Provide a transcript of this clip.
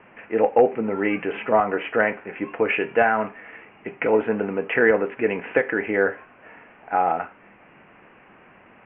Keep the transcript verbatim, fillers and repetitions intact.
It'll open the reed to stronger strength. If you push it down, it goes into the material that's getting thicker here. Uh,